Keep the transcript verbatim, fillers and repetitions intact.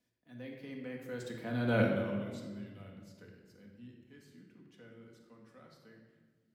And then came back first to Canada and now lives in the United States. And he, his YouTube channel is contrasting